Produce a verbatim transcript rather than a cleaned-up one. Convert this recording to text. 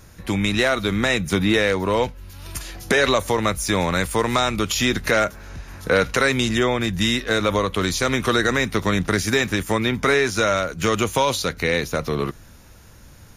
un miliardo e mezzo di euro per la formazione, formando circa eh, tre milioni di eh, lavoratori. Siamo in collegamento con il presidente di Fondo Impresa, Giorgio Fossa, che è stato